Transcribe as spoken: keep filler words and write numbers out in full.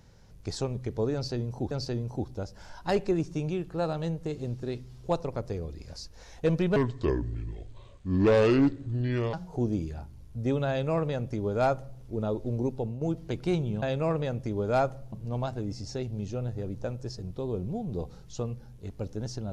que, son, que podrían ser injustas, ser injustas, hay que distinguir claramente entre cuatro categorías. En primer término, la etnia judía, de una enorme antigüedad, una, un grupo muy pequeño, una enorme antigüedad, no más de dieciséis millones de habitantes en todo el mundo, son, eh, pertenecen a